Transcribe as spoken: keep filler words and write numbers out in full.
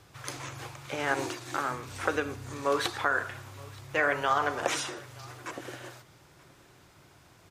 And um, for the most part, they're anonymous.